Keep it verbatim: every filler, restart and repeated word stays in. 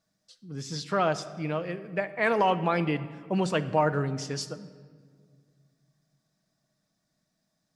This is trust, you know, it, that analog-minded, almost like bartering system.